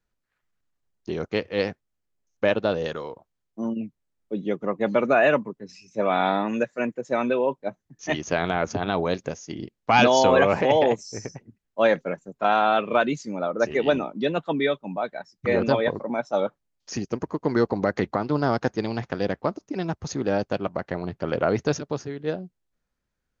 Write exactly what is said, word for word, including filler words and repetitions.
Digo que es verdadero. Mm, pues yo creo que es verdadero, porque si se van de frente, se van de boca. Sí, se dan la, se dan la vuelta, sí. No, era Falso. false. Oye, pero esto está rarísimo. La verdad es que, Sí, bueno, yo no convivo con vacas, así que yo no había tampoco. forma de saber. Sí, yo tampoco convivo con vaca. ¿Y cuando una vaca tiene una escalera? ¿Cuánto tienen las posibilidades de estar las vacas en una escalera? ¿Ha visto esa posibilidad?